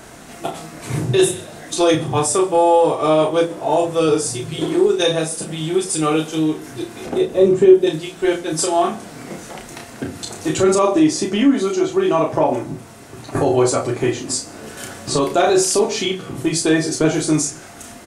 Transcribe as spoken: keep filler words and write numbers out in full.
Is it actually possible uh, with all the C P U that has to be used in order to encrypt and decrypt and so on? It turns out the C P U usage is really not a problem for voice applications. So that is so cheap these days, especially since